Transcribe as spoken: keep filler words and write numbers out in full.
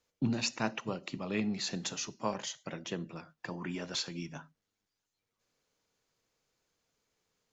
Una estàtua equivalent i sense suports, per exemple, cauria de seguida.